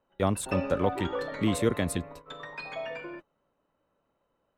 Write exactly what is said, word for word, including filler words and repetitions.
Ants Gunter Lokilt, Liis Jürgensilt.